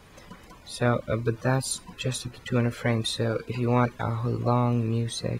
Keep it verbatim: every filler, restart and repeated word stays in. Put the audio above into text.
So, uh, but that's just up to two hundred frames. So if you want a long music,